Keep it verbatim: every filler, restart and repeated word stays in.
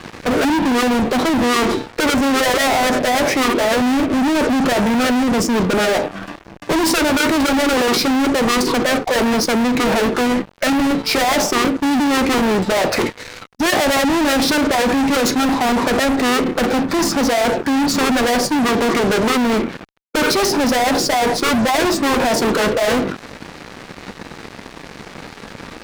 तो वज़ीर आला आफ्ताब शैतान ने उन्हें अपनी काबीना में वज़ीर बनाया। उन्नीस सौ नब्बे के जनरल इलेक्शन में परवेज खटक कौमी असम्बली के हल्के एम चार से पीडीए के उम्मीदवार थे। वे अवामी नेशनल पार्टी के अजमल खान खटक के अड़तीस हजार तीन सौ नवासी वोटों के बदले में पच्चीस हजार सात सौ बाईस वोट हासिल कर पाए